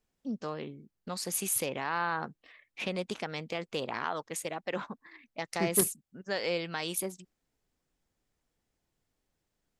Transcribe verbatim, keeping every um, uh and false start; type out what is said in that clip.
el- no sé si será genéticamente alterado, qué será, pero acá es, el maíz es